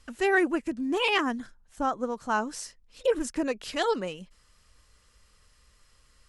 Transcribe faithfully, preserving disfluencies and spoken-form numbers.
A very wicked man, thought Little Klaus. He was going to kill me.